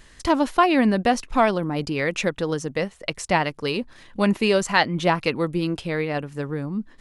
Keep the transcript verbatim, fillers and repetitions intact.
"Have a fire in the best parlor, my dear," chirped Elizabeth, ecstatically, when Theo's hat and jacket were being carried out of the room.